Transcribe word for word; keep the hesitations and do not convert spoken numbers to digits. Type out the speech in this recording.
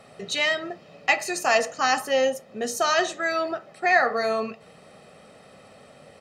the gym, exercise classes, massage room, prayer room,